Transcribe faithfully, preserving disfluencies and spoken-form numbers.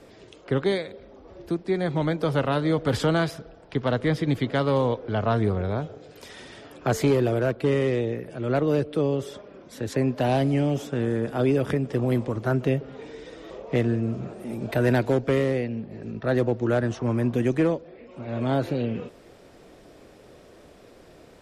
Creo que tú tienes momentos de radio, personas que para ti han significado la radio, ¿verdad? Así es, la verdad que a lo largo de estos sesenta años eh, ha habido gente muy importante en, en Cadena COPE, en, en Radio Popular en su momento. Yo quiero, además... Eh,